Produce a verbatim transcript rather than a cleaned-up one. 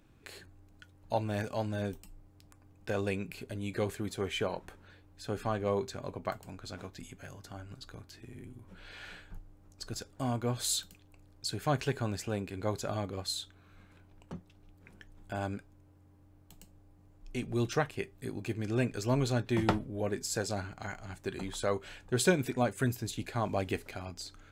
on their on their their link and you go through to a shop. So if I go to, I'll go back one because I go to eBay all the time. Let's go to let's go to Argos. So if I click on this link and go to Argos, um, it will track it. It will give me the link as long as I do what it says I, I have to do. So there are certain things, like for instance, you can't buy gift cards.